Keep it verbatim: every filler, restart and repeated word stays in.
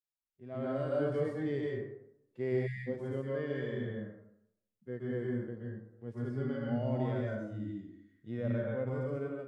Y la verdad yo sé que, que en cuestión de, de, de- de- de cuestión de memorias y, y de recuerdos, tú eres